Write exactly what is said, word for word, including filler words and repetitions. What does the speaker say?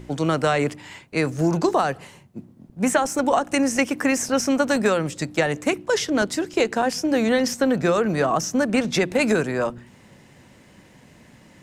olduğuna dair e, vurgu var. Biz aslında bu Akdeniz'deki kriz sırasında da görmüştük. Yani tek başına Türkiye karşısında Yunanistan'ı görmüyor. Aslında bir cephe görüyor.